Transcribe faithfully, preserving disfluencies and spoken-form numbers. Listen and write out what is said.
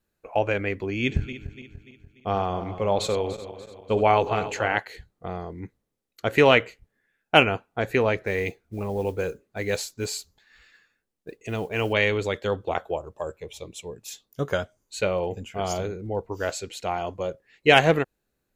all that may bleed, um, but also the Wild Hunt track. Um, I feel like, I don't know, I feel like they went a little bit, I guess this, in a, in a way, it was like their Blackwater Park of some sorts. Okay. So, uh, more progressive style. But yeah, I haven't